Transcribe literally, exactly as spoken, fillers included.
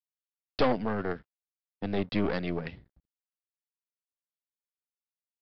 don't murder, and they do anyway.